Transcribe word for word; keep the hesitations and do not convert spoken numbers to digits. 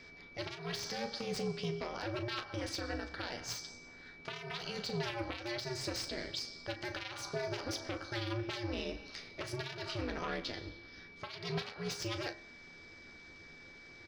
If I were still pleasing people, I would not be a servant of Christ. But I want you to know, brothers and sisters, that the gospel that was proclaimed by me is not of human origin, for I did not receive it